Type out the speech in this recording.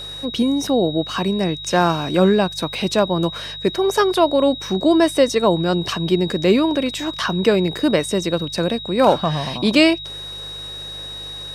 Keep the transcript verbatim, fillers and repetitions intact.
빈소, 뭐 발인 날짜, 연락처, 계좌번호, 그 통상적으로 부고 메시지가 오면 담기는 그 내용들이 쭉 담겨 있는 그 메시지가 도착을 했고요. 이게